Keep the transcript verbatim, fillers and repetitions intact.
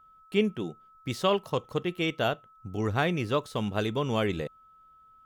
কিন্তু পিছল খটখটীকেইটাত বুঢ়াই নিজক চম্ভালিব নোৱাৰিলে